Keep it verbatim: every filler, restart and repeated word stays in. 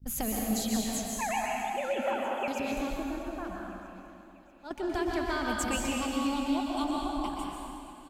Shots. Here's my talk with Doctor Bob. Welcome, Doctor Bob. It's great to have you here on the podcast.